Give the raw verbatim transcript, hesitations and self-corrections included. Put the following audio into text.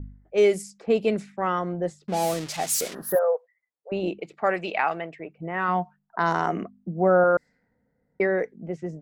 is taken from the small intestine. So we, it's part of the alimentary canal. Um, we're here, this is